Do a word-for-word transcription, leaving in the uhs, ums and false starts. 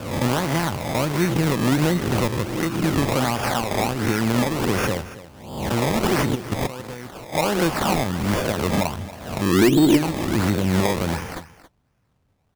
All the time, you said goodbye.